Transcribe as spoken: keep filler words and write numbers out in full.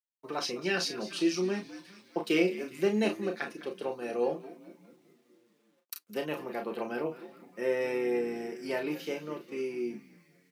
Απλά σε εννιά συνοψίζουμε. Οκ, okay, δεν έχουμε κάτι το τρομερό. Δεν έχουμε κάτι το τρομερό. Ε, η αλήθεια είναι ότι